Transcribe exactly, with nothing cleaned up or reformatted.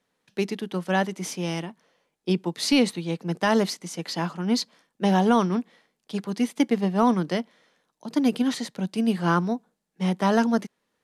σπίτι του το βράδυ τη Σιέρα, οι υποψίες του για εκμετάλλευση της εξάχρονης μεγαλώνουν και υποτίθεται επιβεβαιώνονται όταν εκείνος της προτείνει γάμο με αντάλλαγμα